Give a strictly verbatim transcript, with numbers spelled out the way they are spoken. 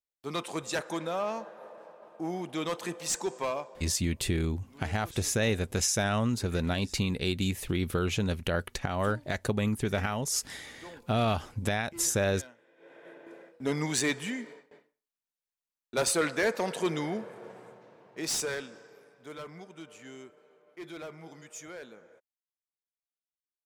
de notre diaconat ou de notre épiscopat. You two, I have to say that the sounds of the nineteen eighty-three version of Dark Tower echoing through the house, uh, that says, ne nous est dû. La seule dette entre nous est celle de l'amour de Dieu et de l'amour mutuel.